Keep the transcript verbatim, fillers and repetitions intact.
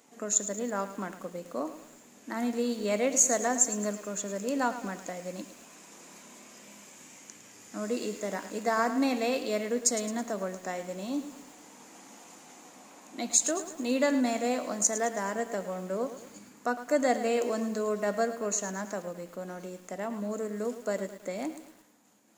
ಕ್ರೋಶದಲ್ಲಿ lock ಮಾಡ್ಕೋಬೇಕು. ನಾನಿಲ್ಲಿ ಎರಡು ಸಲ ಸಿಂಗಲ್ ಕ್ರೋಶದಲ್ಲಿ ಲಾಕ್ ಮಾಡ್ತಾ ಇದ್ದೀನಿ ನೋಡಿ ಈ ಥರ. ಇದಾದಮೇಲೆ ಎರಡು ಚೈನ್ನ ತಗೊಳ್ತಾ ಇದ್ದೀನಿ. ನೆಕ್ಸ್ಟು ನೀಡಲ್ ಮೇಲೆ ಒಂದು ಸಲ ದಾರ ತಗೊಂಡು ಪಕ್ಕದಲ್ಲೇ ಒಂದು ಡಬಲ್ ಕ್ರೋಶನ ತಗೋಬೇಕು ನೋಡಿ ಈ ಥರ. ಮೂರು ಲೂಪ್ ಬರುತ್ತೆ.